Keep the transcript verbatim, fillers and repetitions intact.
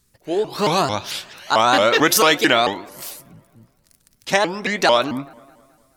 uh, which, like, you know, can be done.